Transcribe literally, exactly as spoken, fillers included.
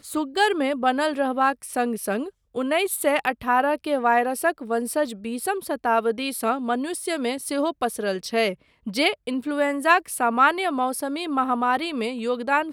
सुग्गरमे बनल रहबाक सङ्ग सङ्ग उन्नैस सए अठारह के वायरसक वंशज बीसम शताब्दीसँ मनुष्यमे सेहो पसरल छै जे इन्फ्लूएंजाक सामान्य मौसमी महामारीमे योगदान